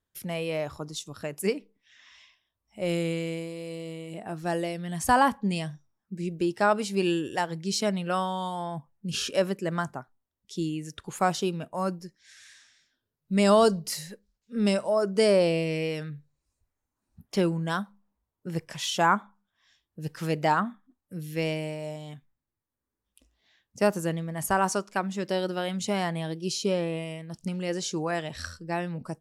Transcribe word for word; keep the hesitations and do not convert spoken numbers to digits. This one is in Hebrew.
לפני חודש וחצי, אבל מנסה להתניע, בעיקר בשביל להרגיש שאני לא נשאבת למטה, כי זו תקופה שהיא מאוד, מאוד, מאוד טעונה וקשה וכבדה, ו... את יודעת, אז אני מנסה לעשות כמה שיותר דברים שאני ארגיש שנותנים לי איזשהו ערך, גם אם הוא קטן.